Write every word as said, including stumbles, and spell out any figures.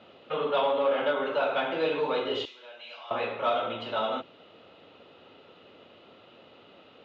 గ్రామంలో రెండవ విడత కంటి వెలుగు వైద్య శిబిరాన్ని ఆమె ప్రారంభించిన